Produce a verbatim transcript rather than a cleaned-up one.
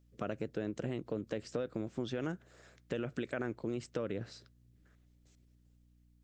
para que tú entres en contexto de cómo funciona, te lo explicarán con historias.